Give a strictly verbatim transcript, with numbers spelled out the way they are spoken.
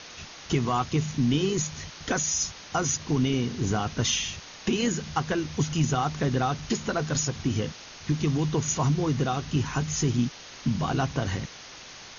कि वाकिफ नेस्त कस अज कुने जातश, तेज अकल उसकी जात का इदराक किस तरह कर सकती है, क्योंकि वो तो फहमो इदराक की हद से ही बालातर है।